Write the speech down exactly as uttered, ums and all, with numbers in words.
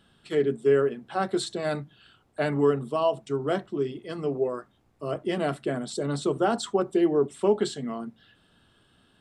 located there in Pakistan and were involved directly in the war uh, in Afghanistan. And so that's what they were focusing on.